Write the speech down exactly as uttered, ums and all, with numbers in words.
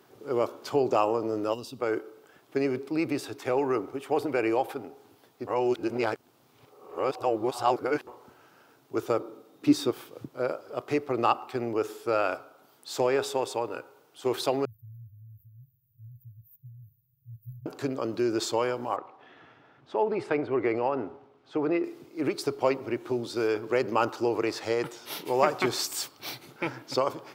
I told Alan and others about when he would leave his hotel room, which wasn't very often, he'd roll in the with a piece of uh, a paper napkin with uh, soya sauce on it. So if someone couldn't undo the soya mark. So all these things were going on. So when he, he reached the point where he pulls the red mantle over his head, well, that just sort of,